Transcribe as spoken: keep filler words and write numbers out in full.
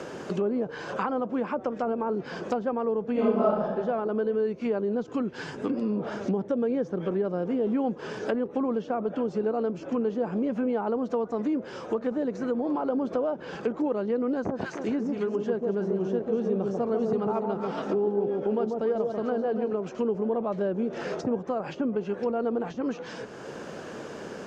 الدوليه عنا ابويا حتى مع الجامعه الاوروبيه والجامعه الامريكيه، يعني الناس كل مهتمه ياسر بالرياضه هذه. اليوم اللي نقولوا للشعب التونسي اللي رانا باش تكون نجاح مئة بالمئة على مستوى التنظيم، وكذلك زاد مهم على مستوى الكره، لانه الناس يزي بالمشاركه يزي المشاركه ويزي ما خسرنا ويزي ما لعبنا وماتش طياره خسرناه. لا اليوم باش تكونوا في المربع الذهبي سي مختار حشم باش يقول انا ما نحشمش.